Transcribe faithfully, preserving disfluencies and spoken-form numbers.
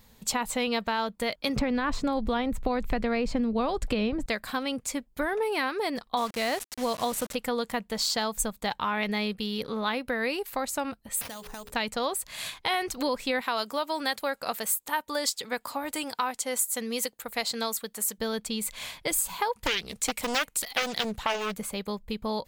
Chatting about the International Blind Sport Federation World Games. They're coming to Birmingham in August. We'll also take a look at the shelves of the R N A B library for some self-help titles. And we'll hear how a global network of established recording artists and music professionals with disabilities is helping to connect and empower disabled people